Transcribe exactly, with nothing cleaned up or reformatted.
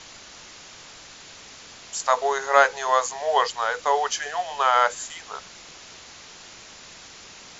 С тобой играть невозможно. Это очень умная Афина.